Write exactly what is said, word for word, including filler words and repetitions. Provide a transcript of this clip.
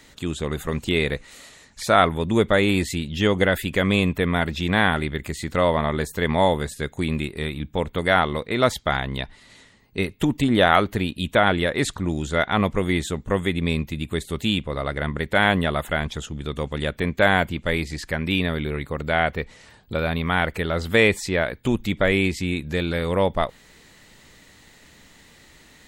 chiuso le frontiere, salvo due paesi geograficamente marginali perché si trovano all'estremo ovest, quindi eh, il Portogallo e la Spagna. E tutti gli altri, Italia esclusa, hanno preso provvedimenti di questo tipo, dalla Gran Bretagna alla Francia subito dopo gli attentati, i paesi scandinavi, lo ricordate, la Danimarca e la Svezia, tutti i paesi dell'Europa